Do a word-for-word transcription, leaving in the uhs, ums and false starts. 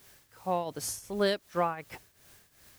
called the slip dry